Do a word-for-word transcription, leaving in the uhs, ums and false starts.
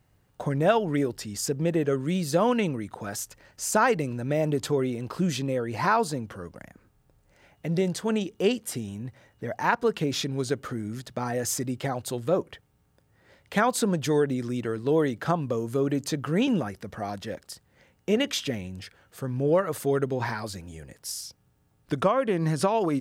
Cornell Realty submitted a rezoning request citing the mandatory inclusionary housing program. And in twenty eighteen, their application was approved by a city council vote. Council Majority Leader Lori Cumbo voted to greenlight the project in exchange for more affordable housing units. The Garden has always